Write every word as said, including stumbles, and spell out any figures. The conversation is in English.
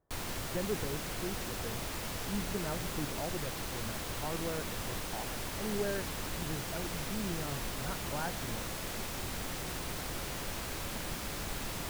Gender-based free shipping eases them out includes all the necessary amounts of hardware and will cost anywhere uses L E D neon, not flashing it.